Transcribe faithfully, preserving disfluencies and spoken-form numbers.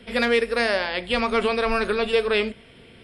ஏற்கனவே இருக்கிற ஐக்கிய மக்கள் சுதந்திர முன்னணி கிளிநொச்சியில் இருக்கிற எம்